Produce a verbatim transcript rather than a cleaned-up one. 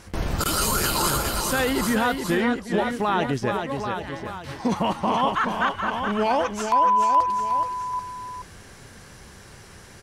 Say if you had to, what flag is it? What? What? What?